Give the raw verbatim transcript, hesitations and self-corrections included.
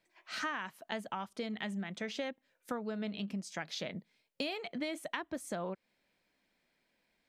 half as often as mentorship for women in construction. In this episode,